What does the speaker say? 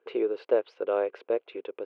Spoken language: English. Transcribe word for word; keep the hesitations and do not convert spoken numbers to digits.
to the steps that I expect you to